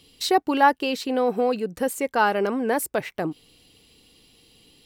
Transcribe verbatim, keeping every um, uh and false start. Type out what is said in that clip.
शपुलाकेशिनोः युद्धस्य कारणं न स्पष्टम्।